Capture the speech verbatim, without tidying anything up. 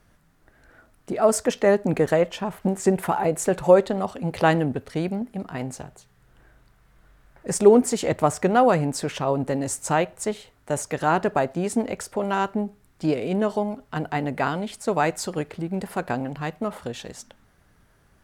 Die ausgestellten Gerätschaften sind vereinzelt heute noch in kleinen Betrieben im Einsatz. Es lohnt sich, etwas genauer hinzuschauen, denn es zeigt sich, dass gerade bei diesen Exponaten die Erinnerung an eine gar nicht so weit zurückliegende Vergangenheit noch frisch ist.